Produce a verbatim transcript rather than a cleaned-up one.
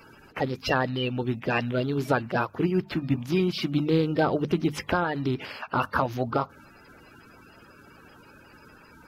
kanye cyane mu biganiro anyuzaga kuri YouTube byinshi binenga ubutegetsi kandi akavuga